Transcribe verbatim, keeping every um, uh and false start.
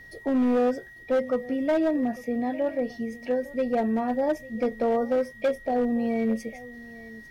Unidos recopila y almacena los registros de llamadas de todos los estadounidenses.